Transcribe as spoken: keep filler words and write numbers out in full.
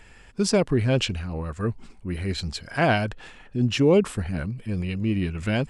This apprehension, however, we hasten to add, enjoyed for him in the immediate event